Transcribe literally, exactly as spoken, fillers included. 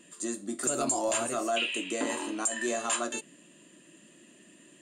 Just because I'm hard, I light up the gas and I get hot like a